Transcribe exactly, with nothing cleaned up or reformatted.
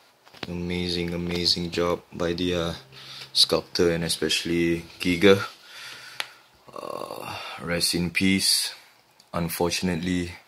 Amazing, amazing job by the uh, sculptor, and especially Giger. Uh, rest in peace. Unfortunately,